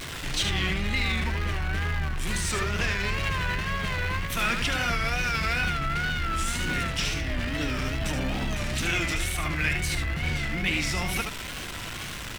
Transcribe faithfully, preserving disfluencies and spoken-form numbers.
Libre, vous serez vainqueur. Vous n'êtes qu'une bande de femmellettes, mais enfin